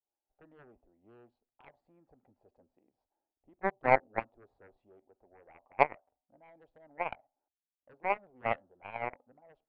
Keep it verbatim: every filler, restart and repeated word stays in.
For nearly three years, I've seen some consistencies. People don't want to associate with the word alcoholic, and I understand why. As long as we aren't in denial, then my